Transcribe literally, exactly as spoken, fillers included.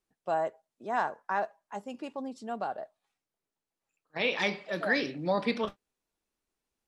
but yeah, I, I think people need to know about it. Right. I agree. More people